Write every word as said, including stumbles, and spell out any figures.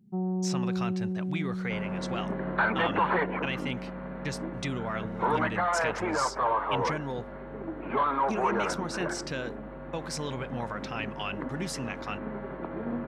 some of the content that we were creating as well. Um, and I think just due to our limited schedules in general, you know, it makes more sense to focus a little bit more of our time on producing that content